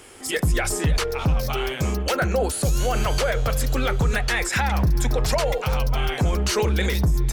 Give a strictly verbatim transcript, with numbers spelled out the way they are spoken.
Yes, yes, yeah. Wanna know someone aware, particular gonna ask how to control, control limits.